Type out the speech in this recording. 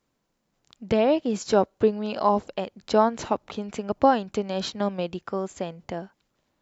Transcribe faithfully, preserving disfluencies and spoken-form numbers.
Derek is dropping me off at Johns Hopkins Singapore International Medical Centre